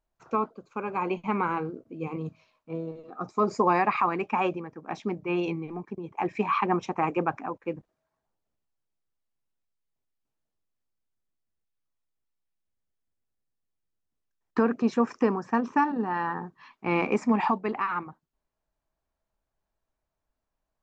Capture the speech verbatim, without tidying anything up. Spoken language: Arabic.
تقعد تتفرج عليها مع يعني اطفال صغيره حواليك عادي، ما تبقاش متضايق ان ممكن يتقال فيها حاجه مش هتعجبك او كده. تركي شفت مسلسل آه، آه، اسمه الحب الاعمى.